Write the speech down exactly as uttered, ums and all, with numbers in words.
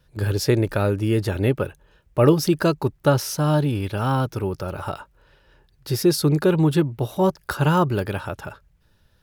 घर से निकाल दिए जाने पर पड़ोसी का कुत्ता सारी रात रोता रहा जिसे सुनकर मुझे बहुत खराब लग रहा था।